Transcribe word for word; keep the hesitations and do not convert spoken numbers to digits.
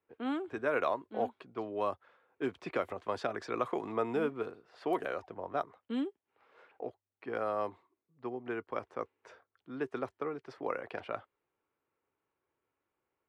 mm. tidigare idag. Mm. Och då utgick jag från att det var en kärleksrelation. Men nu mm. såg jag ju att det var en vän. Mm. Och eh, då blir det på ett sätt lite lättare och lite svårare kanske.